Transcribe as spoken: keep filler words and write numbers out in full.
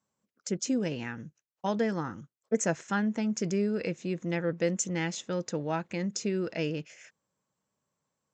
to two a m all day long. It's a fun thing to do if you've never been to Nashville, to walk into a